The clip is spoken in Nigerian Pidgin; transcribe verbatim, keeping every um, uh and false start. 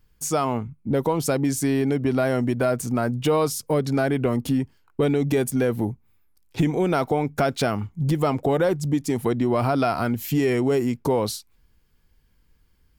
sound, dem come sabi say no be lion be that, na just ordinary donkey wey no get level. Him owner come catch am, give am correct beating for the wahala and fear wey e cause.